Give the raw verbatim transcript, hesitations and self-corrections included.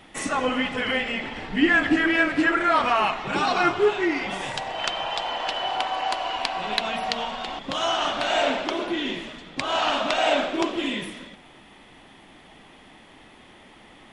Niesamowity wynik. Wielkie, wielkie brawa. Paweł Kukiz. Drodzy Państwo, Paweł Kukiz. Paweł Kukiz.